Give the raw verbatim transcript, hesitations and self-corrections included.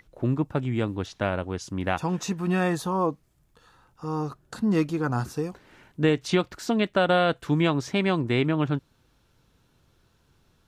공급하기 위한 것이다라고 했습니다. 정치 분야에서 어, 큰 얘기가 나왔어요? 네, 지역 특성에 따라 두 명, 세 명, 네 명을 선